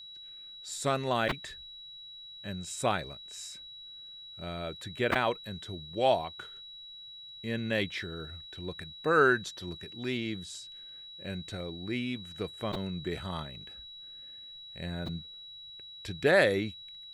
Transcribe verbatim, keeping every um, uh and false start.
sunlight, and silence. Uh, to get out and to walk in nature, to look at birds, to look at leaves, and to leave the phone behind. And today,